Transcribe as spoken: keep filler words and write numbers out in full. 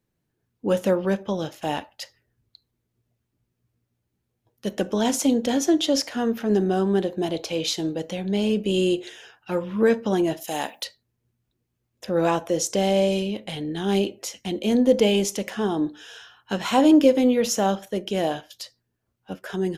with a ripple effect. That the blessing doesn't just come from the moment of meditation, but there may be a rippling effect throughout this day and night and in the days to come of having given yourself the gift of coming